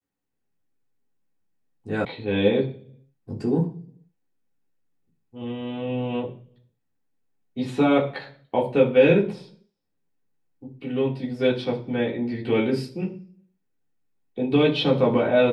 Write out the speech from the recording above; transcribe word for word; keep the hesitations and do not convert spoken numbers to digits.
Ja. Okay. Und du? Mm, Ich sag, auf der Welt belohnt die Gesellschaft mehr Individualisten, in Deutschland aber eher